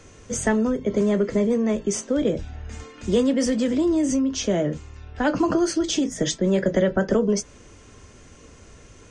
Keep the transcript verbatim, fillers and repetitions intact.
Со мной это необыкновенная история. Я не без удивления замечаю, как могло случиться, что некоторые подробности